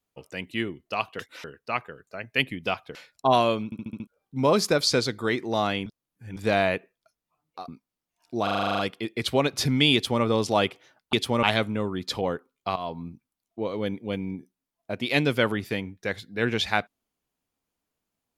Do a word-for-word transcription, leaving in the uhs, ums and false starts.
thank you, doctor. Doctor, thank you, doctor. Um, Mos Def says a great line that, um, like, it, it's one to me. It's one of those like it's one of I have no retort. Um, when when at the end of everything, they're just happy.